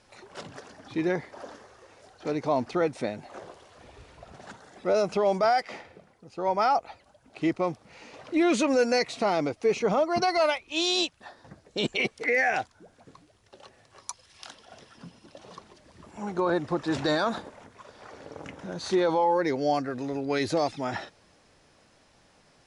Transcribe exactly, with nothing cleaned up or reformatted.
See there? That's what they call them, thread fin. Rather than throw them back, or throw them out, keep them. Use them the next time. If fish are hungry, they're gonna eat. Yeah. Let me go ahead and put this down. I see I've already wandered a little ways off my